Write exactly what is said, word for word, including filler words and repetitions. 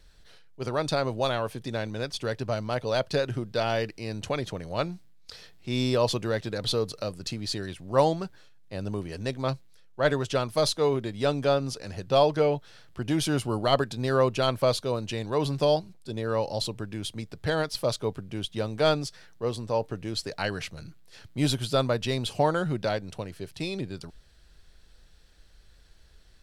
With a runtime of one hour, fifty-nine minutes, directed by Michael Apted, who died in twenty twenty-one. He also directed episodes of the T V series Rome and the movie Enigma. Writer was John Fusco, who did Young Guns and Hidalgo. Producers were Robert De Niro, John Fusco, and Jane Rosenthal. De Niro also produced Meet the Parents. Fusco produced Young Guns. Rosenthal produced The Irishman. Music was done by James Horner, who died in twenty fifteen. He did the